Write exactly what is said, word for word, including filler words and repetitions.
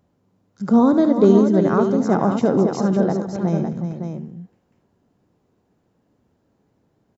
Gone are the days when outings at Orchard Road sounded like a plan.